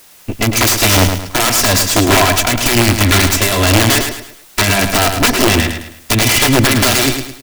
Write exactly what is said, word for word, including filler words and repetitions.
interesting process to watch. I came at the very tail end of it, and I thought, wait a minute, did you shave a big buddy?